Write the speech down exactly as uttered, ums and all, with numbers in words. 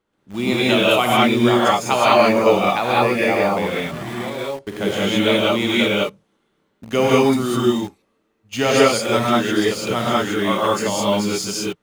we ended, ended up finding new routes how I go about Alligator, Alabama. Because you ended up, we ended up going through just the country, the country, Arkansas, Mississippi.